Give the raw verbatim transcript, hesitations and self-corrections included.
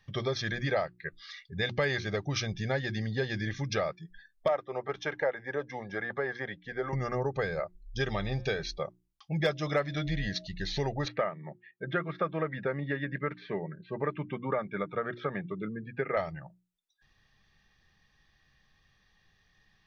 da Siria ed Iraq ed è il paese da cui centinaia di migliaia di rifugiati partono per cercare di raggiungere i paesi ricchi dell'Unione Europea, Germania in testa. Un viaggio gravido di rischi che solo quest'anno è già costato la vita a migliaia di persone, soprattutto durante l'attraversamento del Mediterraneo.